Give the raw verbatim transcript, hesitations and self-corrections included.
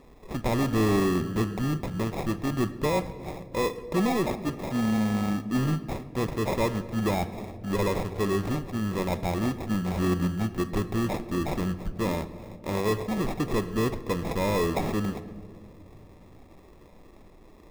Tu parlais de, de doute, d'anxiété, de peur. Euh, comment est-ce que tu imites ça du coup dans, dans la sociologie, tu nous en as parlé, tu disais le doute et T P, c'est un petit peu un, un récit, est-ce que tu as d'autres comme ça, euh,